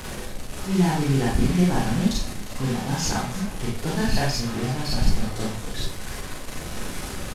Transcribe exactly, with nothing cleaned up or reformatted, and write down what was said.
La derivación de varones fue la más amplia de todas las enviadas hasta entonces.